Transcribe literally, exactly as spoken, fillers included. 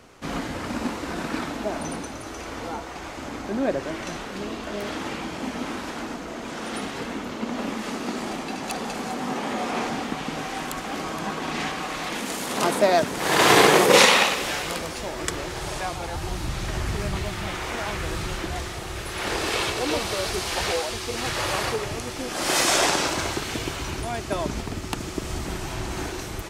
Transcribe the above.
Penuh ada kan? Asep. Oj då.